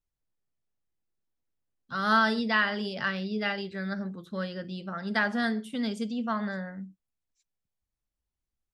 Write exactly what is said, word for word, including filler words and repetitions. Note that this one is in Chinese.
啊，意大利，哎，意大利真的很不错一个地方。你打算去哪些地方呢？